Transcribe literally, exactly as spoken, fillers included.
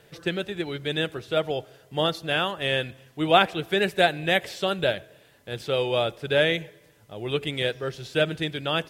Timothy that we've been in for several months now, and we will actually finish that next Sunday. And so uh, today uh, we're looking at verses seventeen through nineteen.